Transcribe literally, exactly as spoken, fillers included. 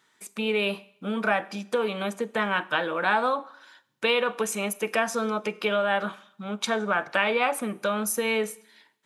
respire un ratito y no esté tan acalorado, pero pues en este caso no te quiero dar muchas batallas, entonces